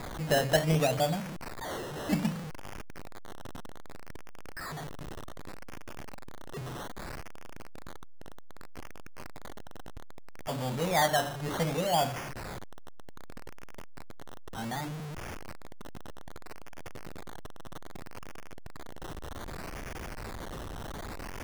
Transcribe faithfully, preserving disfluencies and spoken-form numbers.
तक नहीं जाता ना। अब हो गए आज आप ट्यूशन गए आप आना है।